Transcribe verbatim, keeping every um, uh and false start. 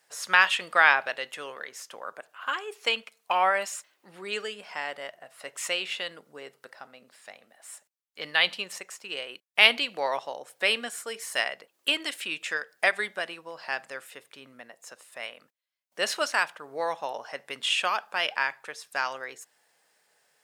smash and grab at a jewelry store. But I think Aris really had a, a fixation with becoming famous. In nineteen sixty-eight, Andy Warhol famously said, "In the future, everybody will have their fifteen minutes of fame." This was after Warhol had been shot by actress Valerie.